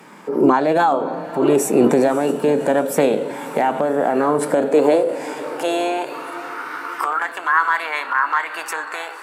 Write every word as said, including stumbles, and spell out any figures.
Malegaon police इंतजामिया के तरफ से यहाँ पर अनाउंस करते हैं कि कोरोना की महामारी है, महामारी के चलते